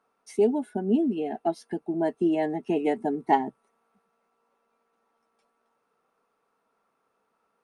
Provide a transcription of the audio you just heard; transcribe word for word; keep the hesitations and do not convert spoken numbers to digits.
Seua família els que cometien aquell atemptat.